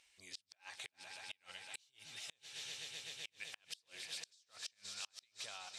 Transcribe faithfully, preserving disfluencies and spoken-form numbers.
is back, and, you know, in, in absolute destruction. I think uh,